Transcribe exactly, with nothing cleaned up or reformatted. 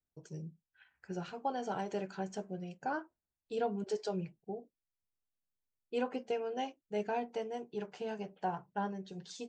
거든. 그래서 학원에서 아이들을 가르쳐 보니까 이런 문제점이 있고 이렇기 때문에 '내가 할 때는 이렇게 해야겠다.'라는 좀